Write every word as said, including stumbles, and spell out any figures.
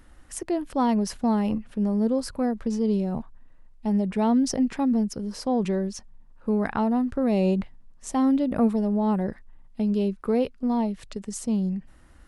Mexican flag was flying from the little square Presidio, and the drums and trumpets of the soldiers, who were out on parade, sounded over the water and gave great life to the scene.